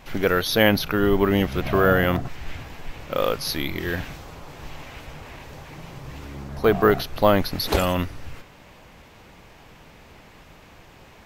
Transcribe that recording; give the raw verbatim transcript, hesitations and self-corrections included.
We got our sand screw. What do we need for the terrarium? Uh, let's see here. Clay bricks, planks, and stone.